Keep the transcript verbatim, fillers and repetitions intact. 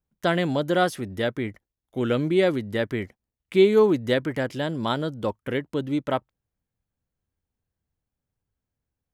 ताणें मद्रास विद्यापीठ, कोलंबिया विद्यापीठ, केयो विद्यापीठांतल्यान मानद डॉक्टरेट पदवी प्राप्त